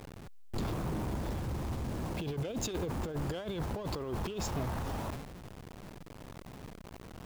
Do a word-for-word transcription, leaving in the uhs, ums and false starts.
Передайте это Гарри Поттеру песня.